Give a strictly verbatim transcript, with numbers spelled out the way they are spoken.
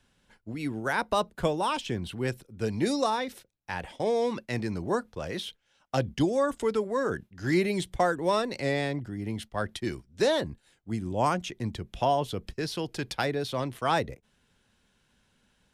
We wrap up Colossians with the new life at home and in the workplace, a door for the word, greetings part one and greetings part two. Then we launch into Paul's epistle to Titus on Friday.